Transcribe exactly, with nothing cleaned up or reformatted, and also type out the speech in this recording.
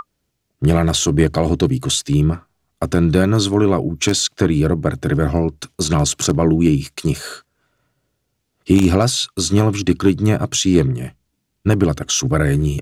Měla na sobě kalhotový kostým a ten den zvolila účes, který Robert Riverholt znal z přebalů jejich knih. Její hlas zněl vždy klidně a příjemně. Nebyla tak suverénní